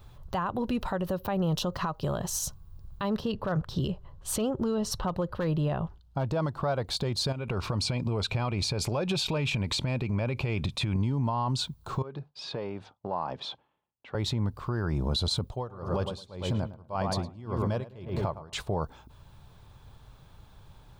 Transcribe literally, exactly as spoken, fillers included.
That will be part of the financial calculus. I'm Kate Grumke, Saint Louis Public Radio. A Democratic state senator from Saint Louis County says legislation expanding Medicaid to new moms could save lives. Tracy McCreary was a supporter of legislation that provides a year of Medicaid coverage for